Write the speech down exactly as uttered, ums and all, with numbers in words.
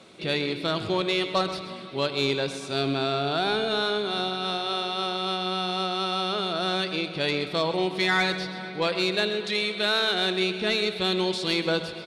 كيف خلقت وإلى السماء كيف رفعت وإلى الجبال كيف نصبت